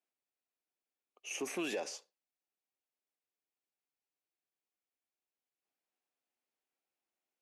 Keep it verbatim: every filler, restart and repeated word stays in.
Susuz yaz.